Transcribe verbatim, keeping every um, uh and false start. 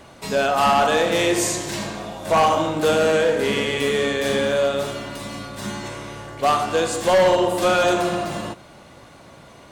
De aarde is van de Heer, wacht dus boven